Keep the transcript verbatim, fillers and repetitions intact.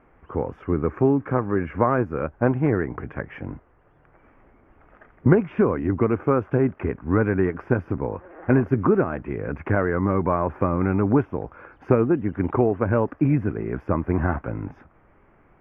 of course, with a full coverage visor and hearing protection. Make sure you've got a first aid kit readily accessible, and it's a good idea to carry a mobile phone and a whistle so that you can call for help easily if something happens.